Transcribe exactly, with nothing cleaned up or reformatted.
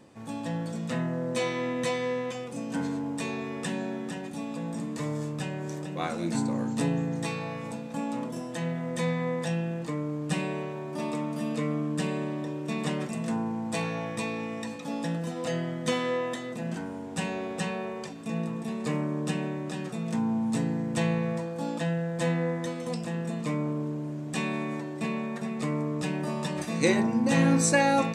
Violin star. Heading down south